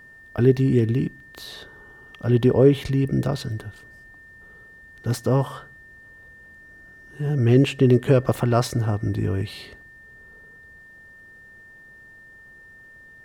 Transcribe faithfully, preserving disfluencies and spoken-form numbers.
Alle, die ihr liebt, alle, die euch lieben, da sein dürfen. Lasst auch ja, Menschen, die den Körper verlassen haben, die euch